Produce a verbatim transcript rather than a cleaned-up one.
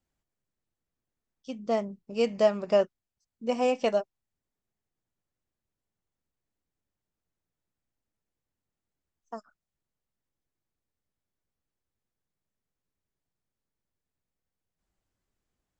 جدا جدا بجد. دي هي كده. صح.